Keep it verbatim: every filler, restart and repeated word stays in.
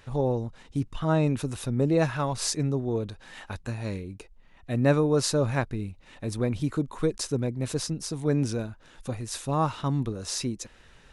Hall, he pined for the familiar house in the wood at The Hague, and never was so happy as when he could quit the magnificence of Windsor for his far humbler seat.